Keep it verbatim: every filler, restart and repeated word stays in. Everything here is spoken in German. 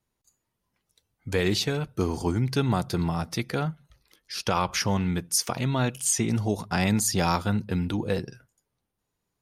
Welcher berühmte Mathematiker starb schon mit zweimal zehn hoch eins Jahren im Duell?